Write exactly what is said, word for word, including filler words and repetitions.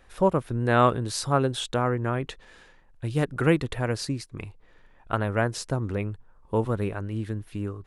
thought of him now in the silent starry night, a yet greater terror seized me, and I ran stumbling over the uneven field.